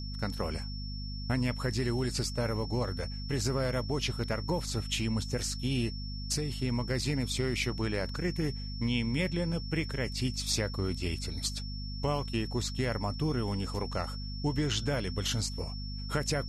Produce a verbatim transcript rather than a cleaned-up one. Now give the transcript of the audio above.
контроля. Они обходили улицы старого города, призывая рабочих и торговцев, чьи мастерские, цехи и магазины все еще были открыты, немедленно прекратить всякую деятельность. Палки и куски арматуры у них в руках убеждали большинство. Хотя